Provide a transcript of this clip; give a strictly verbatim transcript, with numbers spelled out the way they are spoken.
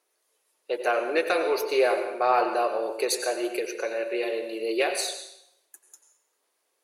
Eta honetan guztian ba al dago kezkarik Euskal Herriaren ideiaz?